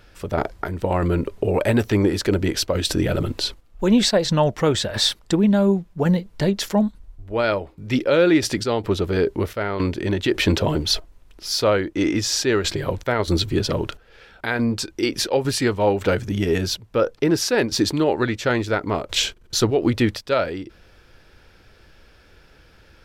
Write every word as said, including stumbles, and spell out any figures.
for that environment or anything that is going to be exposed to the elements. When you say it's an old process, do we know when it dates from? Well, the earliest examples of it were found in Egyptian times. So it is seriously old, thousands of years old. And it's obviously evolved over the years, but in a sense, it's not really changed that much. So what we do today